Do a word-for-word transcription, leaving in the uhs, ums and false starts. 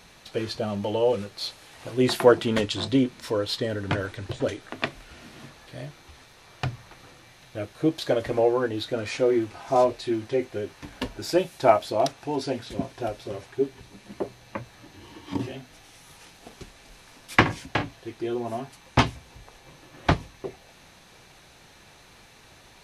space down below, and it's at least fourteen inches deep for a standard American plate. Okay. Now Coop's going to come over and he's going to show you how to take the, the sink tops off. Pull the sink off, tops off, Coop. Okay. Take the other one off.